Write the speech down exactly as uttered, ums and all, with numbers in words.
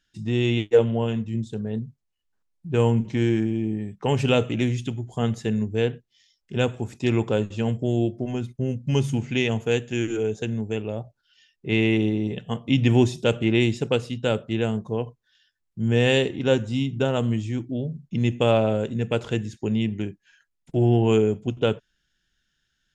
décidé il y a moins d'une semaine. Donc, euh, quand je l'ai appelé juste pour prendre ses nouvelles, il a profité de l'occasion pour, pour me, pour, pour me souffler, en fait, euh, cette nouvelle-là. Et en- il devait aussi t'appeler. Je ne sais pas s'il t'a appelé encore, mais il a dit dans la mesure où il n'est pas, il n'est pas très disponible pour, euh, pour t'appeler